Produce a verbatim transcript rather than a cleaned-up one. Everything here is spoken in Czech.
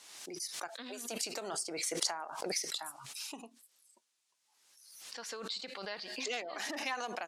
Víc, tak, víc té přítomnosti bych si přála. Bych si přála. To se určitě podaří. Jo, jo, já na tom pracuji.